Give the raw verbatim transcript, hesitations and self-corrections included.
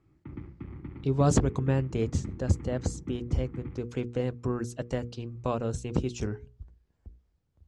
It was recommended that steps be taken to prevent birds attacking bottles in future.